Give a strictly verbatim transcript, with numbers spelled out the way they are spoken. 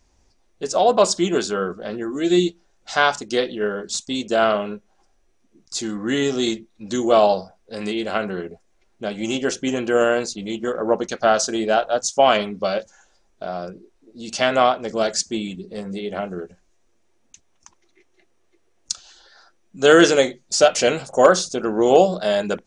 it's all about speed reserve, and you really have to get your speed down to really do well in the eight hundred. Now, you need your speed endurance, you need your aerobic capacity, that, that's fine, but uh, you cannot neglect speed in the eight hundred. There is an exception, of course, to the rule, and the